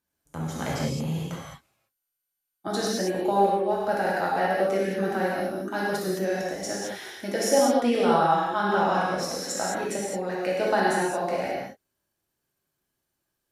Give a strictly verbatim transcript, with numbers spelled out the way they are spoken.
Musta edelleen. On se sitten niin koululuokka tai päiväkotiryhmä tai aikuisten työyhteisö. Että jos siellä on tilaa antaa arvostusta itse kullekin, että jokainen sen kokee